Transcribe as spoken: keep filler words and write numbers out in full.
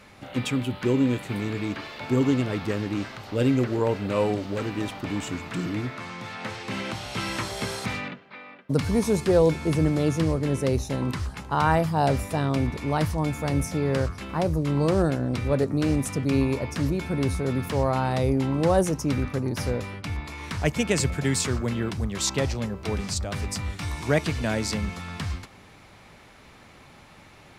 In terms of building a community, building an identity, letting the world know what it is producers do. The Producers Guild is an amazing organization. I have found lifelong friends here. I have learned what it means to be a T V producer before I was a T V producer. I think as a producer, when you're, when you're scheduling or boarding stuff, it's recognizing